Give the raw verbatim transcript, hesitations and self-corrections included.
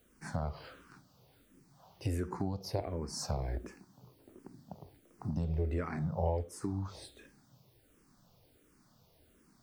Ach, diese kurze Auszeit, indem du dir einen Ort suchst,